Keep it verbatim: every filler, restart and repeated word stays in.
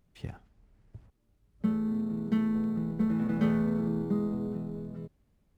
Pierre.